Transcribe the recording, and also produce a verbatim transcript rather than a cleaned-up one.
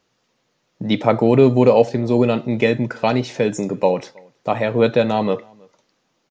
Die Pagode wurde auf dem sogenannten Gelben Kranichfelsen gebaut, daher rührt der Name.